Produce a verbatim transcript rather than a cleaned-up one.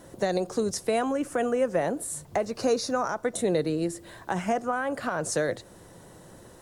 that includes family-friendly events, educational opportunities, a headline concert,